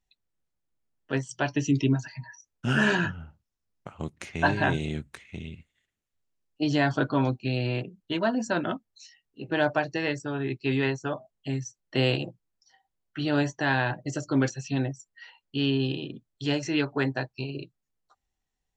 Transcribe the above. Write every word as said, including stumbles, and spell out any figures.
Pues partes íntimas ajenas. Ah, Ajá. okey, okey. Y ya fue como que igual eso, ¿no? Y pero aparte de eso, de que vio eso, este, vio esta estas conversaciones y y ahí se dio cuenta que